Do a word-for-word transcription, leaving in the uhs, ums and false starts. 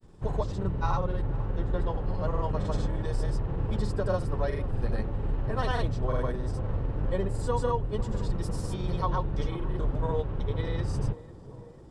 no question about it. There's no, I don't know how much true this is. He just does the right thing. And I enjoy this. And it's so, so interesting to see how jaded the world is.